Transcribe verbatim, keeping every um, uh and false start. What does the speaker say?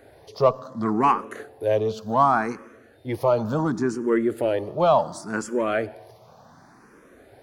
struck the rock. That is why you find villages where you find wells. That's why